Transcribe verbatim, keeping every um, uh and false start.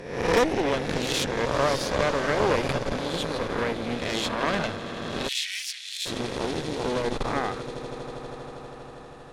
Everyone is sure about a railway companies operating in China.